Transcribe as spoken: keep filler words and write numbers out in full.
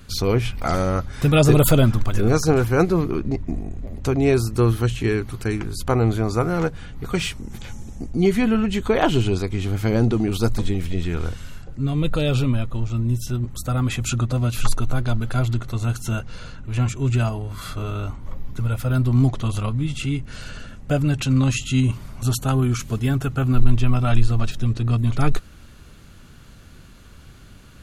coś, a... Tym razem referendum, panie. Tym razem referendum, to nie jest do, właściwie tutaj z panem związane, ale jakoś niewielu ludzi kojarzy, że jest jakieś referendum już za tydzień w niedzielę. No my kojarzymy jako urzędnicy, staramy się przygotować wszystko tak, aby każdy, kto zechce wziąć udział w tym referendum, mógł to zrobić i pewne czynności zostały już podjęte, pewne będziemy realizować w tym tygodniu tak,